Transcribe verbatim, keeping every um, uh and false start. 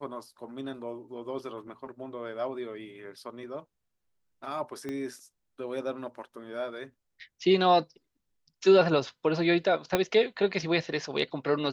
nos combinan los, los dos de los mejores mundos del audio y el sonido. Ah, pues sí, es, te voy a dar una oportunidad, ¿eh? Sí, no, tú dáselos. Por eso yo ahorita, ¿sabes qué? Creo que sí voy a hacer eso. Voy a comprar unos